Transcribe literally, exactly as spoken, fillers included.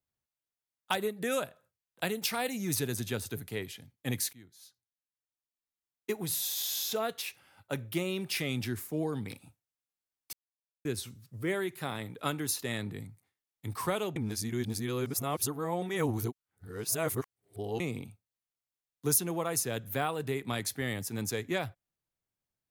I didn't do it. I didn't try to use it as a justification, an excuse. It was such a game changer for me. This very kind, understanding, incredible listen to what I said, validate my experience, and then say, yeah,